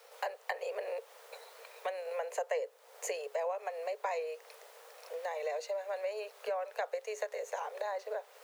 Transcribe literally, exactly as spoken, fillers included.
อันอันนี้มันมันมันสเตจสี่แปลว่ามันไม่ไปไหนแล้วใช่ไหมมันไม่ย้อนกลับไปที่สเตจสามได้ใช่ป่ะ